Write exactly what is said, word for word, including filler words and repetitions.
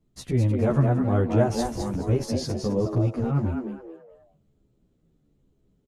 Industry and government largesse form the basis of the local economy.